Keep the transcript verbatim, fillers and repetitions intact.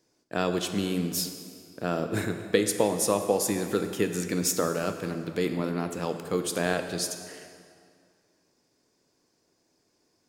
uh, which means uh, baseball and softball season for the kids is going to start up, and I'm debating whether or not to help coach that. Just